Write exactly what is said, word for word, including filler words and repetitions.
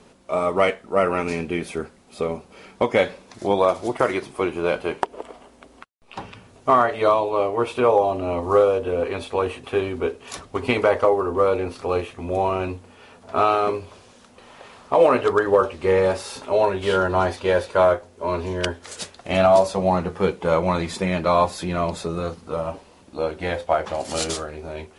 uh, right right around the inducer. So, okay, we'll uh, we'll try to get some footage of that too. All right, y'all, uh, we're still on uh, Rudd uh, installation two, but we came back over to Rudd installation one. Um, I wanted to rework the gas. I wanted to get her a nice gas cock on here, and I also wanted to put uh, one of these standoffs, you know, so the, the the gas pipe don't move or anything.